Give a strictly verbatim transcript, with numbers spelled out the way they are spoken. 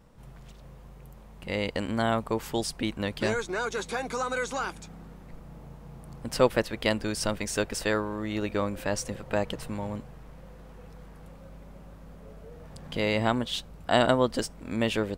Okay, and now go full speed, Nukia. There's now just ten kilometers left. Let's hope that we can do something still, because they're really going fast in the back at the moment. Okay, how much? I, I will just measure the